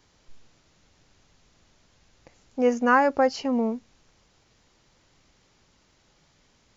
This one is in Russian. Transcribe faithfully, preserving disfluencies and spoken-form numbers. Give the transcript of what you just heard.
не знаю почему